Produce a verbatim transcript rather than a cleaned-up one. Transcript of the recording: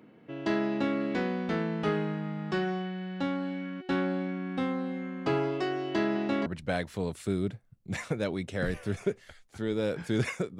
Garbage bag full of food that we carry through through the through the,